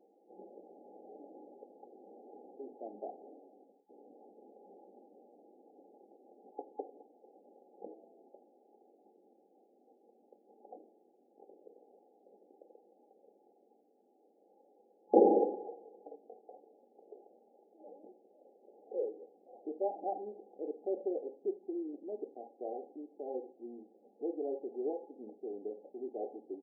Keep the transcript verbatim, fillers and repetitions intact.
Please stand back. If that happens at a pressure of fifteen megapascals inside the regulator of your oxygen cylinder, the result would be